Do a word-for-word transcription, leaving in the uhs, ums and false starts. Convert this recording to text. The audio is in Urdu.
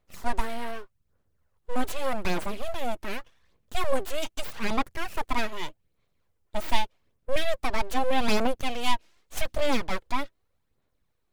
خدایا مجھے اندازہ ہی نہیں تھا کہ مجھے اس حالت کا خطرہ ہے. اسے میری توجہ میں لانے کے لیے شکریہ ڈاکٹر.